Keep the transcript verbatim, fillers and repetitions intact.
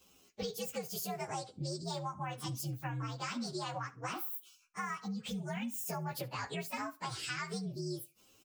But it just goes to show that, like, maybe I want more attention from my guy, maybe I want less. Uh, and you can learn so much about yourself by having these